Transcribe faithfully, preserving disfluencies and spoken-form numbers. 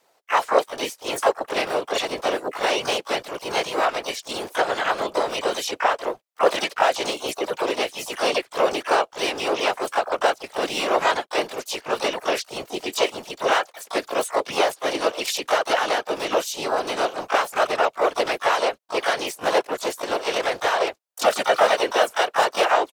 Ha fost distinsă cu premiul președintele Ucrainei pentru tinerii oameni de știință în anul două mii douăzeci și patru. Potrivit paginii Institutului de Fizică Electronică, premiul i-a fost acordat Victoriei Roman pentru ciclul de lucrări științifice intitulat Spectroscopia stărilor excitate ale atomelor și ionelor în plasma de vapor de metale, mecanismele proceselor elementare. Cercetătoarea din Transcarpatia au